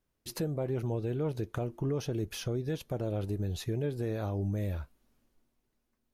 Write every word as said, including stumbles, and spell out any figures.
Existen varios modelos de cálculos elipsoides para las dimensiones de Haumea.